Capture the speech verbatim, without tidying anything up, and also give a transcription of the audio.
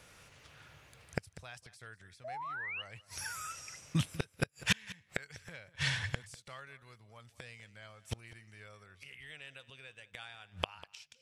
It's plastic surgery, so maybe you were right. It started with one thing, and now it's leading the others. Yeah, you're going to end up looking at that guy on Botched.